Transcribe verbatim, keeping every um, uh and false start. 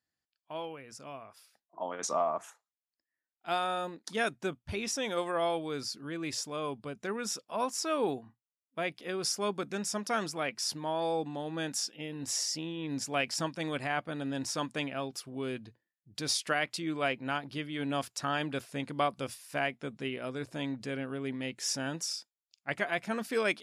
Always off. Always off. Um, yeah, the pacing overall was really slow, but there was also, like, it was slow, but then sometimes, like, small moments in scenes, like, something would happen and then something else would distract you, like, not give you enough time to think about the fact that the other thing didn't really make sense. I, I kind of feel like